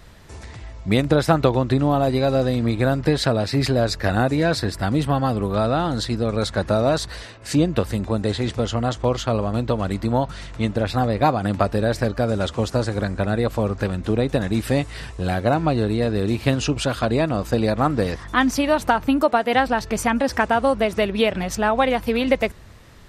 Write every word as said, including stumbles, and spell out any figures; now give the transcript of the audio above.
Mientras tanto, continúa la llegada de inmigrantes a las Islas Canarias. Esta misma madrugada han sido rescatadas ciento cincuenta y seis personas por salvamento marítimo mientras navegaban en pateras cerca de las costas de Gran Canaria, Fuerteventura y Tenerife, la gran mayoría de origen subsahariano. Celia Hernández. Han sido hasta cinco pateras las que se han rescatado desde el viernes. La Guardia Civil detectó